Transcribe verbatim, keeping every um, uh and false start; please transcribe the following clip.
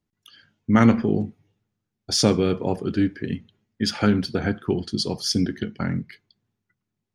Manipal, a suburb of Udupi, is home to the headquarters of Syndicate Bank.